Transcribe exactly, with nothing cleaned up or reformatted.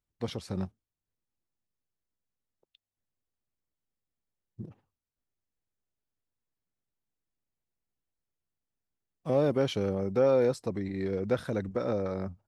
اتناشر سنة. اه يا باشا، ده يا اسطى بيدخلك بقى